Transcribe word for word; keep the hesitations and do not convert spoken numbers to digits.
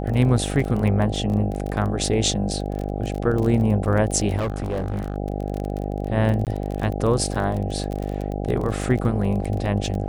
Her name was frequently mentioned in the conversations which Bertolini and Verezzi held together, and at those times they were frequently in contention.